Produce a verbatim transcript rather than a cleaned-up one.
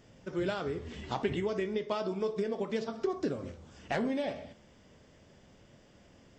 වෙලාවේ අපි කිව්වා දෙන්න එපා දුන්නොත් එහෙම කොටිය ශක්තිමත් වෙනවා කියලා. ඇහුවේ නෑ.